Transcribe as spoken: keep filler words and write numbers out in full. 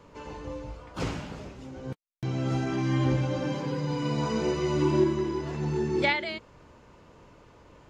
Daddy.